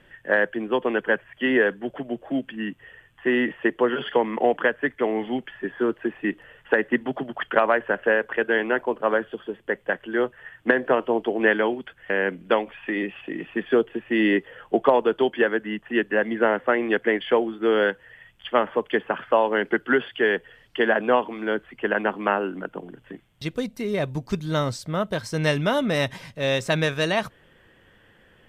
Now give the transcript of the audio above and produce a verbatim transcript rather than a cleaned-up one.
Euh, puis nous autres, on a pratiqué euh, beaucoup, beaucoup. Puis c'est pas juste qu'on on pratique puis on joue, puis c'est ça. C'est, ça a été beaucoup, beaucoup de travail. Ça fait près d'un an qu'on travaille sur ce spectacle-là, même quand on tournait l'autre. Euh, donc, c'est, c'est, c'est ça. C'est au quart de tour, puis il y avait des, y a de la mise en scène, il y a plein de choses là, qui font en sorte que ça ressort un peu plus que, que la norme, là, que la normale, mettons. Là, t'sais. J'ai pas été à beaucoup de lancements personnellement, mais euh, ça m'avait l'air